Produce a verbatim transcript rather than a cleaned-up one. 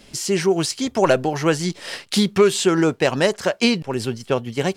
Séjour au ski pour la bourgeoisie qui peut se le permettre et pour les auditeurs du direct,